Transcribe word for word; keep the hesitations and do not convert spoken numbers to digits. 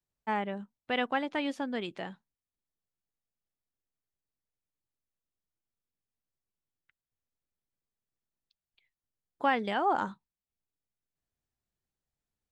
Claro. Pero ¿cuál estás usando ahorita? ¿Cuál de ahora?